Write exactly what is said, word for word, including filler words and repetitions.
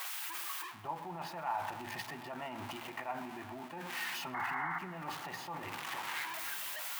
Dopo una serata di festeggiamenti e grandi bevute, sono finiti nello stesso letto.